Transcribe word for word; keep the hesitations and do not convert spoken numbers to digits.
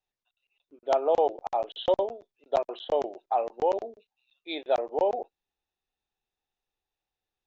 De l'ou al sou, del sou al bou i del bou...